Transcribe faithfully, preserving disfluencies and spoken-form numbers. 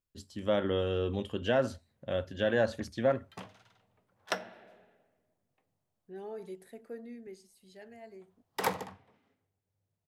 Festival euh, Montreux Jazz. Euh, t'es déjà allé à ce festival? Non, il est très connu, mais j'y suis jamais allée.